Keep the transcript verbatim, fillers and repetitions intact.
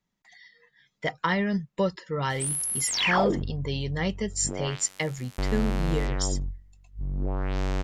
The Iron Butt Rally is held in the United States every two years.